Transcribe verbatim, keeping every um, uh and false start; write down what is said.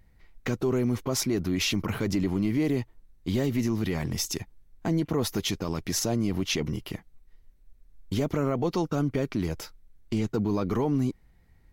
которые мы в последующем проходили в универе, я видел в реальности, а не просто читал описание в учебнике. Я проработал там пять лет, и это был огромный